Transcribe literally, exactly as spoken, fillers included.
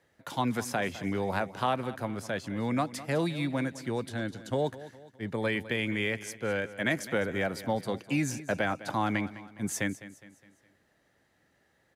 conversation. We will have part of a conversation. We will not tell you when it's your turn to talk. We believe being the expert, an expert at the art of small talk is about timing and sense.